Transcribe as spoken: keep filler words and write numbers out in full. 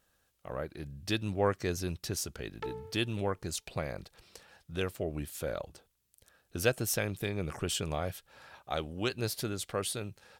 All right, it didn't work as anticipated. It didn't work as planned. Therefore, we failed. Is that the same thing in the Christian life? I witnessed to this person